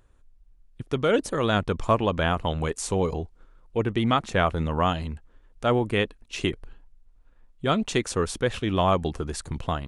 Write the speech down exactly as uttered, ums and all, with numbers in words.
If the birds are allowed to puddle about on wet soil, or to be much out in the rain, they will get chip. Young chicks are especially liable to this complaint.